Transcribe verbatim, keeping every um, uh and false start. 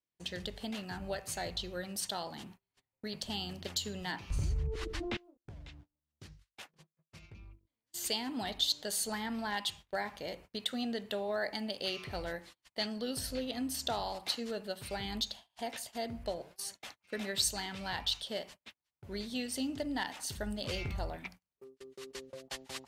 depending on what side you were installing. Retain the two nuts. Sandwich the slam latch bracket between the door and the A-pillar, then loosely install two of the flanged hex head bolts from your slam latch kit, reusing the nuts from the A-pillar.